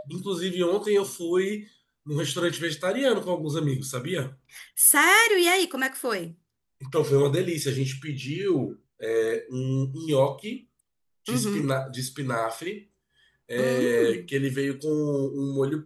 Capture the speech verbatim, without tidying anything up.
Inclusive, ontem eu fui num restaurante vegetariano com alguns amigos, sabia? Sério? E aí, como é que foi? Então foi uma delícia. A gente pediu é, um nhoque de, Uhum. espina- de espinafre, é, Hum. que ele veio com um molho